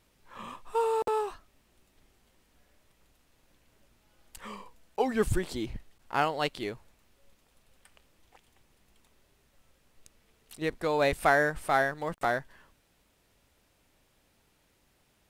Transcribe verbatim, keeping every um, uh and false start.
Oh, you're freaky. I don't like you. Yep, go away. Fire, fire, more fire.